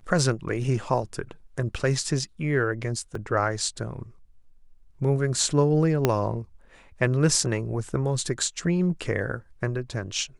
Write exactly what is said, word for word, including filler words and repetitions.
Presently he halted and placed his ear against the dry stone. Moving slowly along and listening with the most extreme care and attention.